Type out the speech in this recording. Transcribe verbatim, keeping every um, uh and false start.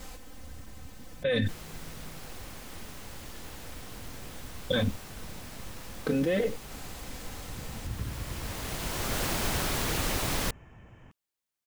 네, 네. 근데